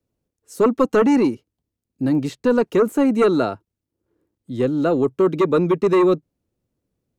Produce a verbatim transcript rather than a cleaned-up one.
ಸ್ವಲ್ಪ ತಡೀರಿ, ನಂಗಿಷ್ಟೆಲ್ಲ ಕೆಲ್ಸ ಇದ್ಯಲ್ಲ. ಎಲ್ಲ ಒಟ್ಟೊಟ್ಗೆ ಬಂದ್ಬಿಟಿದೆ ಇವತ್.